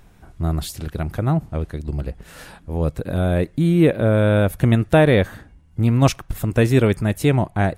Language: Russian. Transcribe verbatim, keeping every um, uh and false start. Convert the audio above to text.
на наш телеграм-канал, а вы как думали? Вот. И в комментариях немножко пофантазировать на тему, а